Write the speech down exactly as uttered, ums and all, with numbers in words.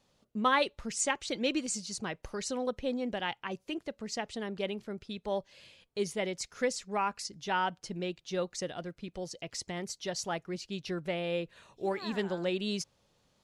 my perception, maybe this is just my personal opinion, but I, I think the perception I'm getting from people is that it's Chris Rock's job to make jokes at other people's expense, just like Ricky Gervais or yeah. even the ladies.